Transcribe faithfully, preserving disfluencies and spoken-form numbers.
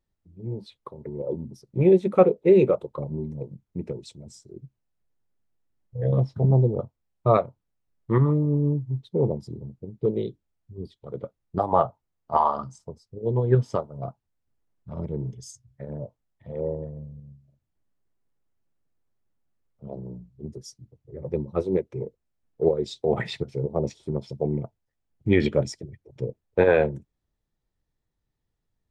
ミュージカルはいいです。ミュージカル映画とかみんな見たりします？えー、そんなのが。はい。うーん、そうなんですね。本当にミュージカルだ。生。ああ、そう、その良さがあるんですね。えー、あの、いいですね。いや、でも初めてお会いし、お会いしましたよ。お話聞きました。こんなミュージカル好きな人と。ええ